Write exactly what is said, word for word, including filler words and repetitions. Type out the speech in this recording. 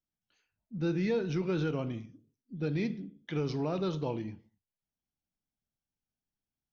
De dia juga Jeroni; de nit, cresolades d'oli.